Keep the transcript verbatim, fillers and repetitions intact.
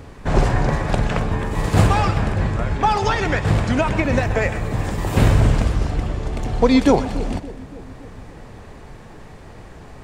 Marlon! Marlon, wait a minute! Do not get in that van! What are you doing?